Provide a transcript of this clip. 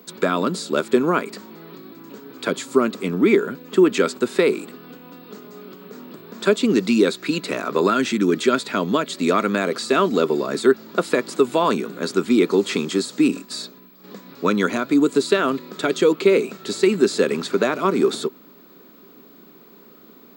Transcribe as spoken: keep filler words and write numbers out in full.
Balance left and right. Touch front and rear to adjust the fade. Touching the D S P tab allows you to adjust how much the automatic sound levelizer affects the volume as the vehicle changes speeds. When you're happy with the sound, touch OK to save the settings for that audio source.